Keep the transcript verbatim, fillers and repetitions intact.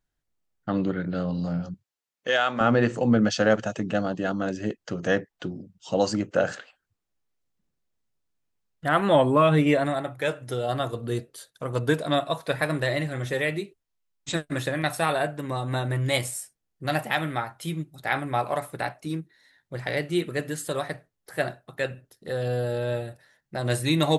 الحمد لله والله يا عم. ايه يا عم، عامل ايه في ام المشاريع بتاعت الجامعه دي يا عم؟ انا زهقت وتعبت وخلاص جبت اخري. يا عم والله انا انا بجد انا غضيت انا غضيت انا اكتر حاجه مضايقاني في المشاريع دي مش المشاريع نفسها على قد ما, ما من الناس. ان انا اتعامل مع التيم واتعامل مع القرف بتاع التيم والحاجات دي بجد لسه الواحد اتخنق بجد. آه... لا، نازلين اهو